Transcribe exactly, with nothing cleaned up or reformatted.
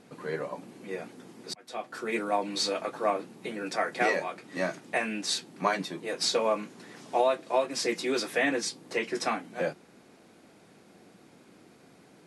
a Kreator album. Yeah. My top Kreator albums uh, across in your entire catalog. Yeah, yeah. And mine too. Yeah. So um, all I all I can say to you as a fan is take your time. Yeah.